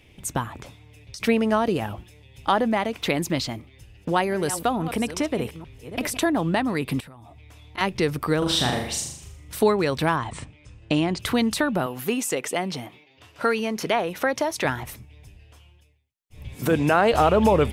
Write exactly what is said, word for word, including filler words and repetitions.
spot, streaming audio, automatic transmission, wireless phone connectivity, external memory control, active grille shutters, four-wheel drive, and twin-turbo V six engine. Hurry in today for a test drive. The Nye Automotive